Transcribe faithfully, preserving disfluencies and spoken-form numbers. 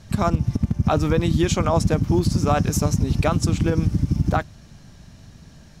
kann. Also wenn ihr hier schon aus der Puste seid, ist das nicht ganz so schlimm. Da